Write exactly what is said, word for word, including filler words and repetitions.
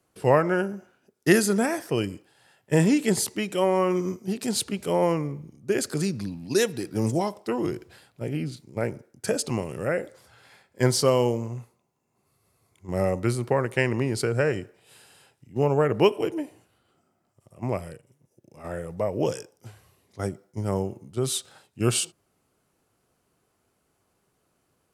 partner is an athlete. And he can speak on he can speak on this because he lived it and walked through it. Like he's like testimony, right? And so my business partner came to me and said, hey, you want to write a book with me? I'm like, all right, about what? Like, you know, just your